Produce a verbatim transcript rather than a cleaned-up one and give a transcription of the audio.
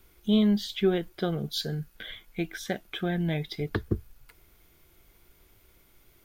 Ian Stuart Donaldson, except where noted.